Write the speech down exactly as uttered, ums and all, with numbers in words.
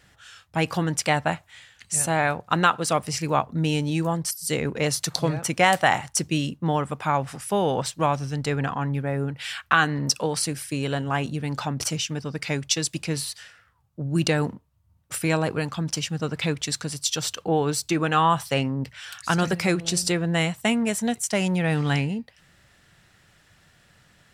by coming together. Yeah. So, and that was obviously what me and you wanted to do, is to come yeah. together to be more of a powerful force rather than doing it on your own, and also feeling like you're in competition with other coaches, because we don't feel like we're in competition with other coaches, because it's just us doing our thing and Stay other coaches doing their thing, isn't it? Stay in your own lane.